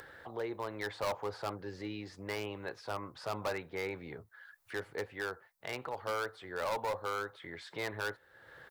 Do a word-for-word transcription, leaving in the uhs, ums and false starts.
labeling yourself with some disease name that some somebody gave you. If your if your ankle hurts or your elbow hurts or your skin hurts,